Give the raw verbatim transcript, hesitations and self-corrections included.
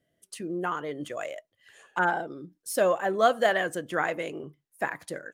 to not enjoy it. Um, so I love that as a driving factor.